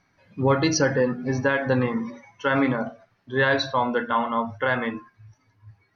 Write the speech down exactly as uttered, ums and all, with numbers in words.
What is certain is that the name "Traminer" derives from the town of Tramin.